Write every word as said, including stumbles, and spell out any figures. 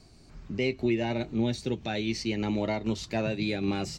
de cuidar nuestro país y enamorarnos cada día más